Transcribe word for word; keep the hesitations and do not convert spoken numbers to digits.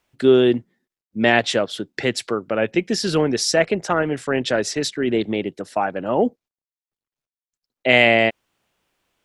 good matchups with Pittsburgh, but I think this is only the second time in franchise history they've made it to five and oh. And